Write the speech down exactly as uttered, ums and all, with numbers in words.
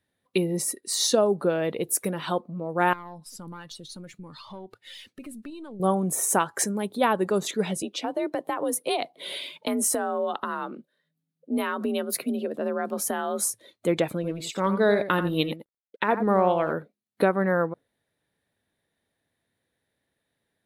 is so good. It's going to help morale so much. There's so much more hope because being alone sucks. And like, yeah, the ghost crew has each other, but that was it. And so um, now being able to communicate with other rebel cells, they're definitely going to be stronger. I mean, Admiral or Governor